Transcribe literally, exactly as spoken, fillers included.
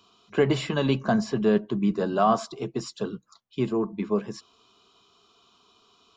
traditionally considered to be the last epistle he wrote before his death.